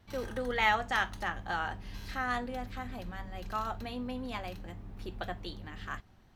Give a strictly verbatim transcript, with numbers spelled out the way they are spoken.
ดูดูแล้วจากจากเอ่อค่าเลือดค่าไขมันอะไรก็ไม่ไม่มีอะไรผิดปกตินะคะ